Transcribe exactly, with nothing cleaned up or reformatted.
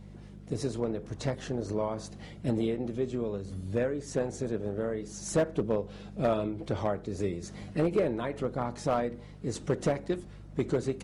This is when the protection is lost, and the individual is very sensitive and very susceptible um, to heart disease. And again, nitric oxide is protective because it